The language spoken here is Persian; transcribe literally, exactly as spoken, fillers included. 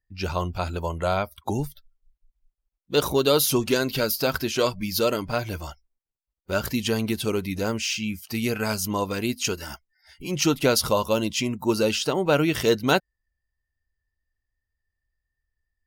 جهان پهلوان رفت گفت به خدا سوگند که از تخت شاه بیزارم پهلوان. وقتی جنگ تو رو دیدم شیفته رزماورید شدم. این شد که از خاقان چین گذشتم و برای خدمت